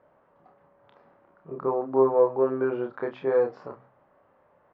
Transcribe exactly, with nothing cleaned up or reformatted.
голубой вагон бежит качается